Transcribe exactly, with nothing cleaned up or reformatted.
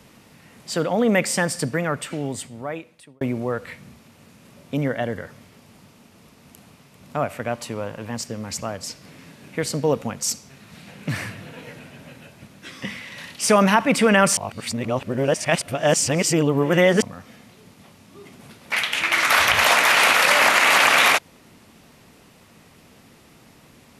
So it only makes sense to bring our tools right to where you work in your editor. Oh, I forgot to uh, advance through my slides. Here's some bullet points. So I'm happy to announce